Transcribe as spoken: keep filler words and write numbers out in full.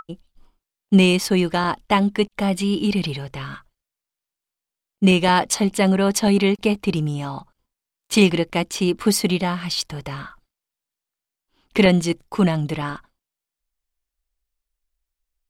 내 소유가 땅끝까지 이르리로다. 내가 철장으로 저희를 깨뜨리며 질그릇같이 부수리라 하시도다. 그런즉 군왕들아